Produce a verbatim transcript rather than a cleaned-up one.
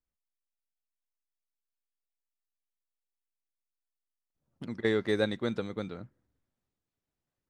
Ok, ok, Dani, cuéntame, cuéntame.